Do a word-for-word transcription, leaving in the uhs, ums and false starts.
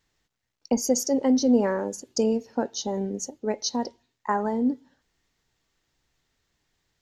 Assistant engineers: Dave Hutchins, Richard Ellin,